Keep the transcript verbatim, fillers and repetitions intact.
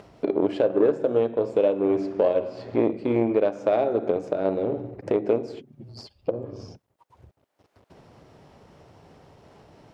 O xadrez também é considerado um esporte. Que, que engraçado pensar, não? Tem tantos tipos de esportes.